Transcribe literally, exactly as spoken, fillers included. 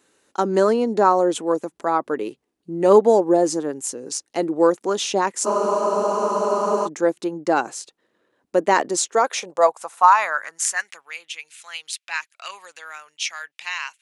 A million dollars worth of property, noble residences, and worthless shacks of drifting dust. But that destruction broke the fire and sent the raging flames back over their own charred path.